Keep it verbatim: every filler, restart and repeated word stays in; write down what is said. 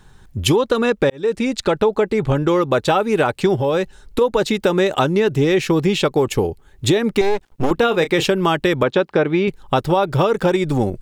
જો તમે પહેલેથી જ કટોકટી ભંડોળ બચાવી રાખ્યું હોય, તો પછી તમે અન્ય ધ્યેય શોધી શકો છો, જેમ કે મોટા વેકેશન માટે બચત કરવી અથવા ઘર ખરીદવું.